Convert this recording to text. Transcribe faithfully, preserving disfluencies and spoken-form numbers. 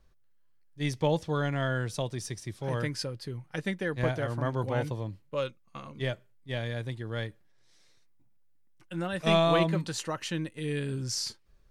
These both were in our Salty sixty-four. I think so too. I think they were put yeah, there. I remember from Gwen, both of them. But um, yeah, yeah, yeah. I think you're right. And then I think um, Wake of Destruction is